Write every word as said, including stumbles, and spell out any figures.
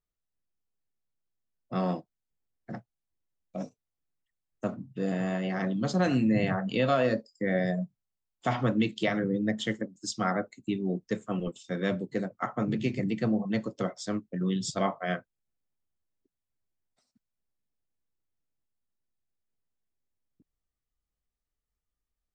اه. طب آه، يعني مثلا، يعني ايه رأيك آه، في احمد مكي؟ يعني بما انك شكلك بتسمع راب كتير وبتفهم في الراب وكده، احمد مكي كان ليه كام اغنيه كنت بحسهم حلوين الصراحه يعني.